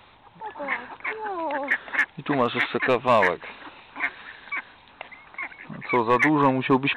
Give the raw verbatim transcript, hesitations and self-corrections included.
I tu masz jeszcze kawałek. Co, za dużo musiałbyś